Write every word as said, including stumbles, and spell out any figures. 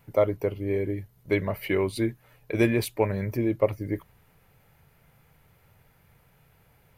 militari terrieri, dei mafiosi e degli esponenti dei partiti